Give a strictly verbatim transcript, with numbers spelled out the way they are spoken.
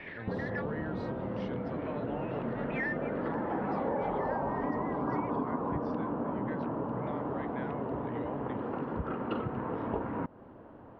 and spray your solutions on the lawn. Highlights that you guys are working on right now, that you already